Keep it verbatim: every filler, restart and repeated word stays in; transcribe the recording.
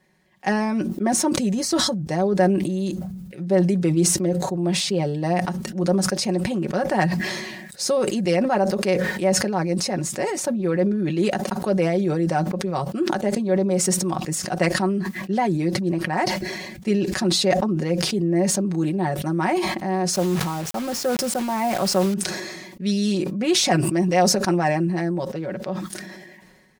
Um, men samtidig så hadde jeg jo den i veldig bevisst med kommersielle, at hvordan man skal tjene penger på dette her. Så ideen var at ok, jeg skal lage en tjeneste som gjør det mulig at akkurat det jeg gjør i dag på privaten, at jeg kan gjøre det mer systematisk, at jeg kan leie ut mine klær til kanskje andre kvinner som bor i nærheten av meg, eh, som har samme størrelse som meg, og som vi blir kjent med. Det også kan være en eh, måte å gjøre det på.